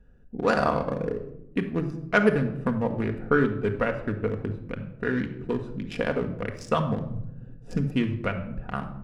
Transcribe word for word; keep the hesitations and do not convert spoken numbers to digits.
Well, it was evident from what we have heard that Baskerville has been very closely shadowed by someone since he has been in town.